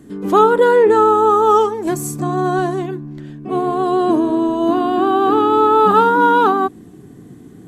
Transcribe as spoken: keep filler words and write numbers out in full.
for the longest time. Oh,